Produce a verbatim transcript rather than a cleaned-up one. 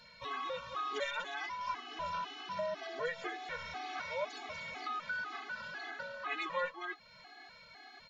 Any word word?